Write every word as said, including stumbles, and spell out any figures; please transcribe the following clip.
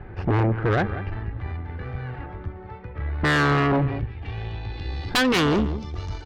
Name correct? Um, her name